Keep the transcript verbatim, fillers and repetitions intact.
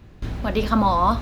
สวัสดีค่ะหมอ